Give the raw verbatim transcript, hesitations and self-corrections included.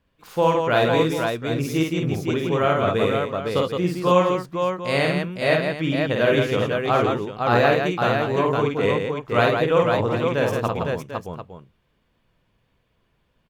for private initiative মুকলি কৰাৰ বাবে Chhattisgarh M F P federation আৰু আই আই টি কানপুৰৰ সৈতে ট্ৰাইফেডৰ সহযোগিতা স্থাপন